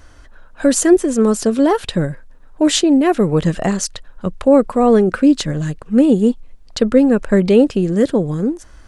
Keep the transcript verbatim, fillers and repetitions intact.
Her senses must have left her, or she never would have asked a poor crawling creature like me to bring up her dainty little ones.